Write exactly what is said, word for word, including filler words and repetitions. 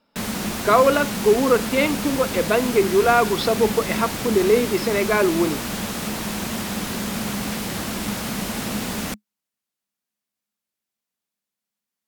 Kaolack ko wuro tenkugo e bange njulaagu sabu ko e hakkunde leydi Sénégal woni.